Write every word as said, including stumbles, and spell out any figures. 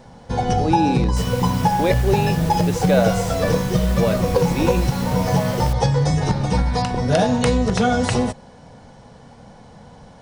Please, quickly discuss what the Z... Then you return so